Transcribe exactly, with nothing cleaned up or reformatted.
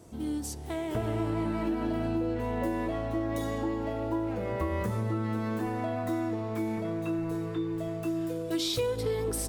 his hair. A shooting star